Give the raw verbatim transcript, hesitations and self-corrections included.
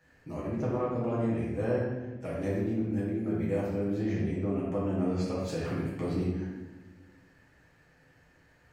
No, kdyby ta morálka byla někde jinde, tak nevidím, nevidíme videa v televizi, že někdo napadne na zastávce v Plzni